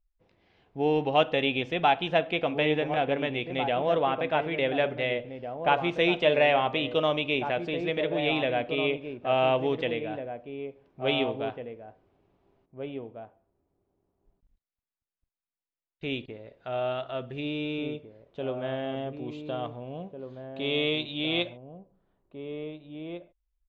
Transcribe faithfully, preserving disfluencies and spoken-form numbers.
वो बहुत तरीके से बाकी सबके कंपैरिजन में अगर मैं देखने जाऊँ, और वहाँ पे काफ़ी डेवलप्ड है, काफ़ी सही चल रहा है वहाँ पे इकोनॉमी के हिसाब से, इसलिए मेरे को यही लगा कि वो चलेगा, वही होगा चलेगा वही होगा ठीक है। आ, अभी चलो मैं पूछता हूँ कि ये कि ये